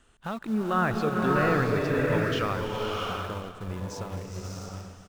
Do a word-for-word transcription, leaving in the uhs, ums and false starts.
How can you lie so glaringly to the poor child? I called from the inside.